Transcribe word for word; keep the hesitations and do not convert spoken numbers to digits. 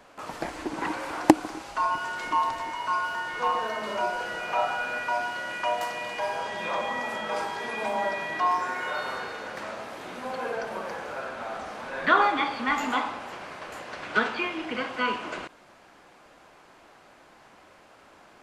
ドアが閉まります。ご注意ください。